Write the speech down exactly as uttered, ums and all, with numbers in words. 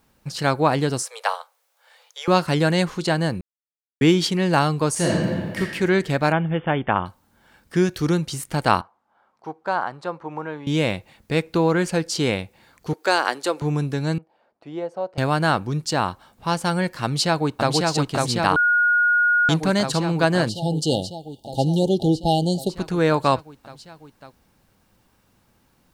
방치라고 알려졌습니다. 이와 관련해 후자는 웨이신을 낳은 것은 큐큐를 개발한 회사이다. 그 둘은 비슷하다. 국가안전부문을 위해 백도어를 설치해 국가안전부문 등은 뒤에서 대화나 문자, 화상을 감시하고 있다고 지적했습니다. 인터넷 전문가는 현재 검열을 돌파하는 소프트웨어가